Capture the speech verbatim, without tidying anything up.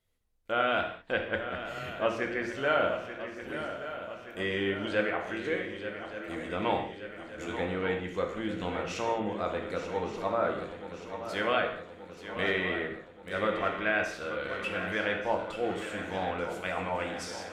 Ah, ah c'était cela. Et vous avez refusé? Évidemment. Je gagnerai dix fois plus dans ma chambre avec quatre heures de travail. C'est vrai. Mais à votre place, je ne verrai pas trop souvent le frère Maurice.